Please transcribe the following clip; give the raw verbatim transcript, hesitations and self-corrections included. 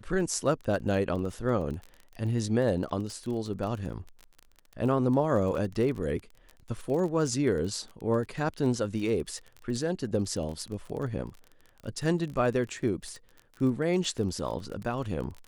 The prince slept that night on the throne, and his men on the stools about him. And on the morrow at daybreak, the four wazirs, or captains of the apes, presented themselves before him, attended by their troops, who ranged themselves about him